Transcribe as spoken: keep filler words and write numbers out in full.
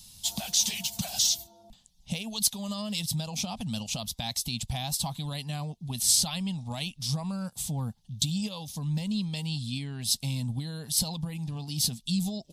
Backstage Pass. Hey, what's going on? It's Metal Shop and Metal Shop's Backstage Pass, talking right now with Simon Wright, drummer for Dio for many, many years, and we're celebrating the release of Evil